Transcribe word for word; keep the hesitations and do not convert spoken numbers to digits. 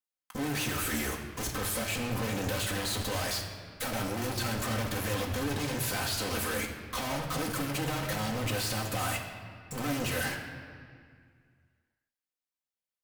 We're here for you with professional-grade industrial supplies. Count on real-time product availability and fast delivery. Call, click Grainger dot com or just stop by. Grainger.